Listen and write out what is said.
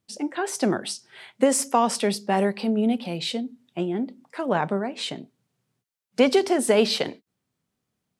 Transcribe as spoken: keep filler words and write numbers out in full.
and customers. This fosters better communication and collaboration. Digitization.